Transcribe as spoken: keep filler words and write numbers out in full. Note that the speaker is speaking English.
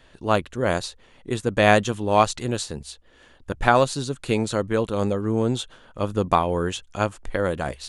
like dress, is the badge of lost innocence. The palaces of kings are built on the ruins of the bowers of paradise.